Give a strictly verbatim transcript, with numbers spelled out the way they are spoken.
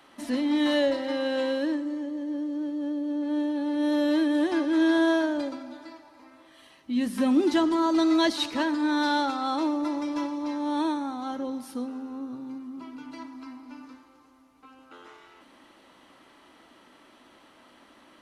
Yüzün cemalın aşkar olsun.